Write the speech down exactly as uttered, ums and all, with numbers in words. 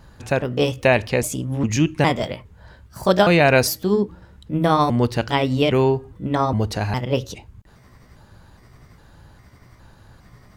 تر بهتر کسی وجود نداره. خدای ارسطو نامتغیر و نامتحرکه.